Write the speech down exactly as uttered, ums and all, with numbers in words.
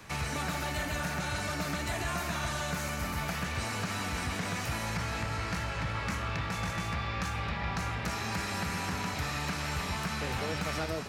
pasado